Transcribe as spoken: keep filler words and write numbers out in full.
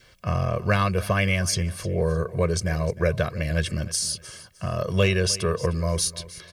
uh, round of financing for what is now Red Dot Management's uh, latest or, or most